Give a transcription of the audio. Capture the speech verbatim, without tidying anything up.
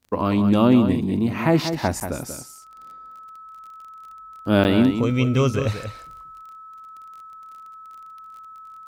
ترای ناینه یعنی هشت هست است. این ویندوزه.